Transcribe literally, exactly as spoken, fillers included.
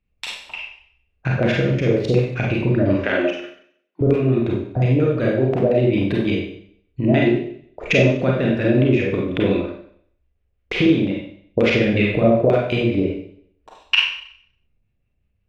Akashongonkyo ak'ikumi na musanju. Buri muntu aine obugaro bw'okubara ebintu bye, nari kukira kukwataniza n'ondiijo kubitunga. Tihaine oshemereire kwakwa ebye.